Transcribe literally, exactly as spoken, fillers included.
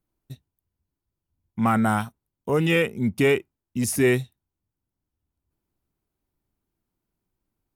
mana onye nke ise